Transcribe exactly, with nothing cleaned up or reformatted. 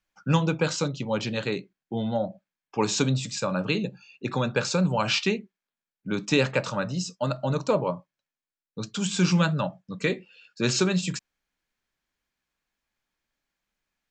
le nombre de personnes qui vont être générées au moment pour le sommet du succès en avril, et combien de personnes vont acheter le T R quatre-vingt-dix en, en octobre. Donc tout se joue maintenant. Okay, vous avez le sommet du succès.